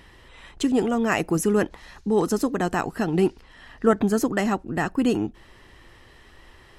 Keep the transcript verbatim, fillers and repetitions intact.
Trước những lo ngại của dư luận, Bộ Giáo dục và Đào tạo khẳng định, Luật Giáo dục Đại học đã quy định